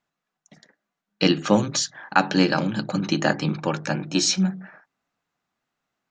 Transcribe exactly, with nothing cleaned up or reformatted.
El fons aplega una quantitat importantíssima